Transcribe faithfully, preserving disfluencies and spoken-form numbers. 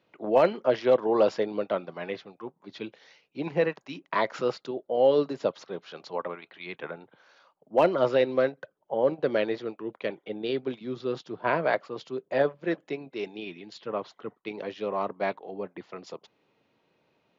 one Azure role assignment on the management group, which will inherit the access to all the subscriptions, whatever we created. And one assignment on the management group can enable users to have access to everything they need instead of scripting Azure R B A C over different subscriptions.